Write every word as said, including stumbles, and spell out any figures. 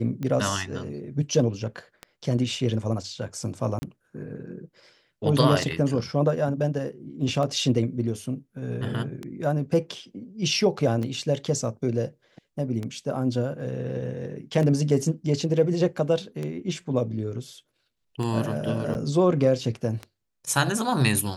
Biraz Aynen. e, bütçen olacak. Kendi iş yerini falan açacaksın falan. E, o O da yüzden gerçekten zor. ayrıydı. Şu anda yani ben de inşaat işindeyim biliyorsun. E, Aha. yani pek iş yok yani. İşler kesat böyle ne bileyim işte anca e, kendimizi geçin- geçindirebilecek kadar e, iş bulabiliyoruz. E, Doğru, doğru. zor gerçekten. Sen ne zaman mezun